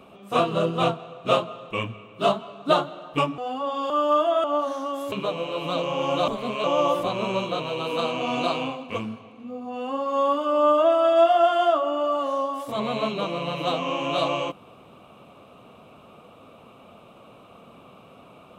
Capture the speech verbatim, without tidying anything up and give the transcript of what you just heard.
fa la la la la la la la fa la la la la fa la la la la la fa la la la la la.